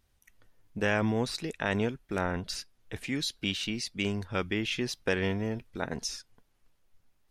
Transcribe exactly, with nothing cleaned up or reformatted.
They are mostly annual plants, a few species being herbaceous perennial plants.